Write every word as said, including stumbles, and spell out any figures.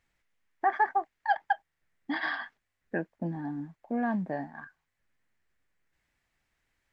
그렇구나. 폴란드. 아,